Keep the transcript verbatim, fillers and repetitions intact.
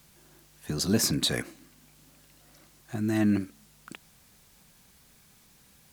feels listened to. And then